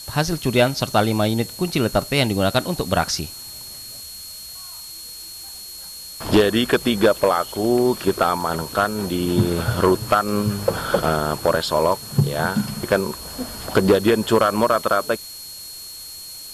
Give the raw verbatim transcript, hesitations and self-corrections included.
hasil curian serta lima unit kunci letter T yang digunakan untuk beraksi. Jadi ketiga pelaku kita amankan di rutan uh, Polres Solok ya. Kan kejadian curanmor rata-rata